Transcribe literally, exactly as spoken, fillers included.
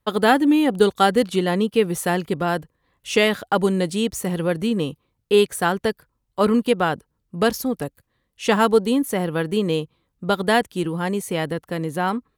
Baghdad में अब्दुल क़ादिर जिलानी के विसाल के बाद शेख़ अबू नजीब सहरवर्दी ने एक साल तक और उनके बाद बरसों तक शहाबुद्दीन सहरवर्दी ने बग़दाद की रूहानी सियादत का निज़ाम